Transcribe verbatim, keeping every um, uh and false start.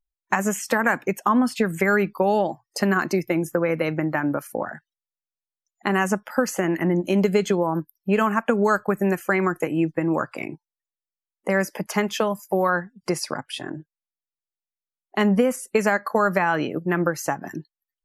as a startup, it's almost your very goal to not do things the way they've been done before. And as a person and an individual, you don't have to work within the framework that you've been working. There is potential for disruption. And this is our core value, number seven.